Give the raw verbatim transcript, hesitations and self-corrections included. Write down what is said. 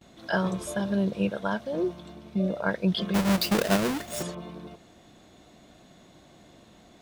L seven and eight eleven, who are incubating two eggs.